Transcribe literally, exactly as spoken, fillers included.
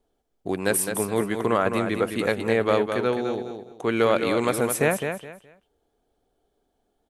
والناس الجمهور بيكونوا قاعدين، بيبقى فيه أغنياء بقى وكده، وكل وا- يقول مثلا سعر،